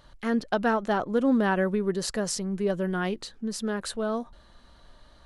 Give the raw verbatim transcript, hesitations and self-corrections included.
And about that little matter we were discussing the other night, Miss Maxwell?